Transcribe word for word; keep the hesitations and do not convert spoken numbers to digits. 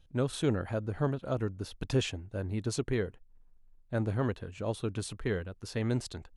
No sooner had the hermit uttered this petition than he disappeared, and the hermitage also disappeared at the same instant.